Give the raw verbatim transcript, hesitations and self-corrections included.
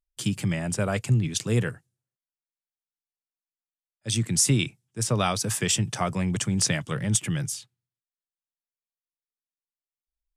key commands that I can use later. As you can see, this allows efficient toggling between sampler instruments.